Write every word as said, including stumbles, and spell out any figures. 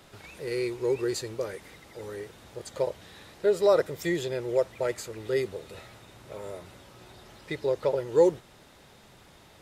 a road racing bike, or a what's called, there's a lot of confusion in what bikes are labeled. Uh, people are calling road